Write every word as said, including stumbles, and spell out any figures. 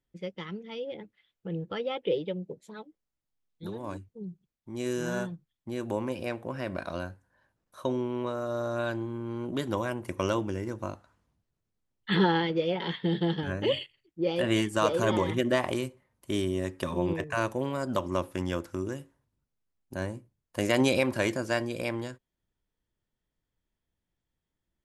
sẽ cảm thấy mình có giá trị trong cuộc sống. Đúng Đó. rồi. Ừ. Như À. như bố mẹ em cũng hay bảo là không ờ, biết nấu ăn thì còn lâu mới lấy được vợ. À, vậy à. Đấy. Tại vậy vì giờ vậy thời buổi là hiện đại ấy, thì kiểu người ừ. ta cũng độc lập về nhiều thứ ấy. Đấy. Thành ra như em thấy, thật ra như em nhá,